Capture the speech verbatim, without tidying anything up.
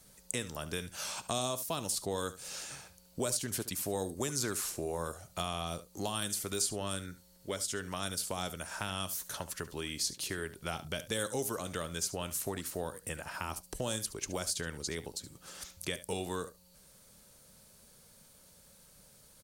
in London. Uh, final score, Western fifty-four, Windsor four. Uh, lines for this one, Western minus five and a half, comfortably secured that bet there. Over under on this one, forty-four and a half points, which Western was able to get over